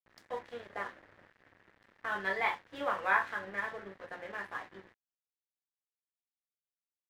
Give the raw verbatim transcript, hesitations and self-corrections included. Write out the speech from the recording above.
โอเคจ้ะตามนั้นแหละพี่หวังว่าครั้งหน้าบอลลูนก็จะไม่มาสายอีก